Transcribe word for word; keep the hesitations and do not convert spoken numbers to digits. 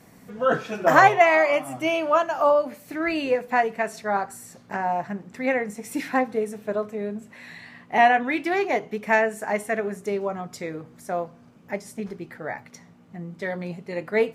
Hi there, it's day one oh three of Patty Kusturok's uh, three hundred sixty-five days of fiddle tunes, and I'm redoing it because I said it was day one oh two, so I just need to be correct. And Jeremy did a great